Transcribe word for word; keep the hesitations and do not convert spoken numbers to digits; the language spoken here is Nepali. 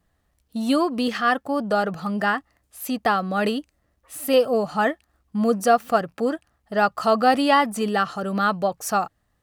यो बिहारको दरभङ्गा, सीतामढी, सेओहर, मुजफ्फरपुर र खगरिया जिल्लाहरूमा बग्छ।